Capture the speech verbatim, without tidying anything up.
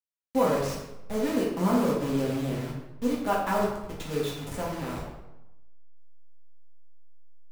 Horace, a really honorable young man, would have got out of the situation somehow.